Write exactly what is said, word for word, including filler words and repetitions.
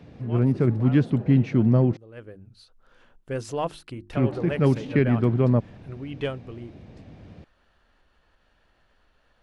W granicach dwudziestu pięciu nauczycieli, wśród tych nauczycieli do grona